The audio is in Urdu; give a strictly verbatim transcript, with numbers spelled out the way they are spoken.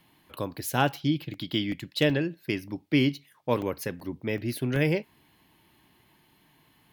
کام کے ساتھ ہی کھڑکی کے یوٹیوب چینل، فیس بک پیج اور واٹس ایپ گروپ میں بھی سن رہے ہیں۔